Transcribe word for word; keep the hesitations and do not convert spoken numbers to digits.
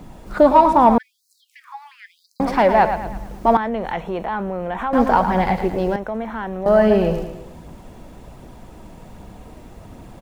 คือห้องซ้อมเป็นห้องเรียนต้องใช้แบบประมาณหนึ่งอาทิตย์อะมึงแล้วถ้ามึงจะเอาภายในอาทิตย์นี้มันก็ไม่ทันเว้ย